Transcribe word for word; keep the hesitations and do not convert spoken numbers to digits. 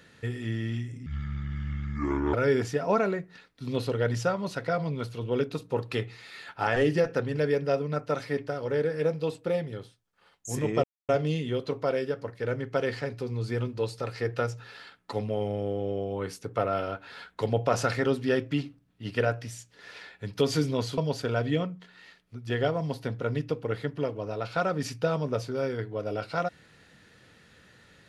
Y, y decía, órale, pues nos organizamos, sacábamos nuestros boletos porque a ella también le habían dado una tarjeta, ahora era- eran dos premios, uno Sí, para mí y otro para ella porque era mi pareja, entonces nos dieron dos tarjetas como este para como pasajeros V I P y gratis. Entonces nos subamos el avión, llegábamos tempranito, por ejemplo, a Guadalajara, visitábamos la ciudad de Guadalajara